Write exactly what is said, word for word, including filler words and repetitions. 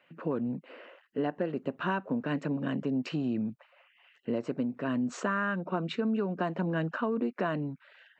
ผลและประสิทธิภาพของการทำงานเป็นทีมและจะเป็นการสร้างความเชื่อมโยงการทำงานเข้าด้วยกัน